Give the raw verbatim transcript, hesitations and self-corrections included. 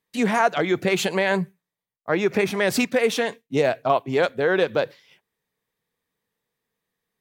If you had, are you a patient man? Are you a patient man? Is he patient? Yeah. Oh, yep, there it is. But